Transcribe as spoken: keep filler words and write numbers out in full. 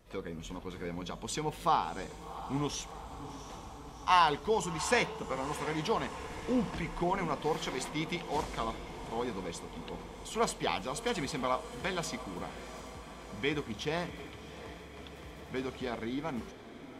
Ok, non sono cose che abbiamo già. Possiamo fare uno... Ah, il coso di set per la nostra religione. Un piccone, una torcia, vestiti. Orca la troia, dov'è sto tipo? Sulla spiaggia. La spiaggia mi sembra bella sicura. Vedo chi c'è. Vedo chi arriva.